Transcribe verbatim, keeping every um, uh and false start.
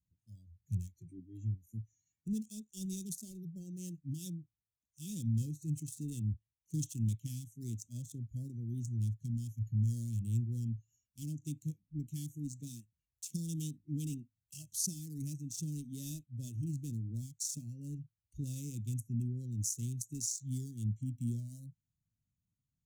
uh, connected your vision. And then on, on the other side of the ball, man, my I am most interested in Christian McCaffrey. It's also part of the reason that I've come off of Kamara and Ingram. I don't think McCaffrey's got tournament-winning upside, or he hasn't shown it yet, but he's been a rock-solid play against the New Orleans Saints this year in P P R.